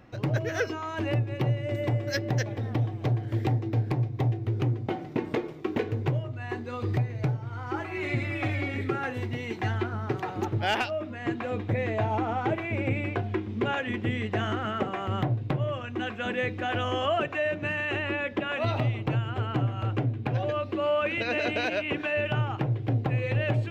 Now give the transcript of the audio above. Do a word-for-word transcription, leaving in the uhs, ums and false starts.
करो जे मैं डरी जा, वो कोई नहीं मेरा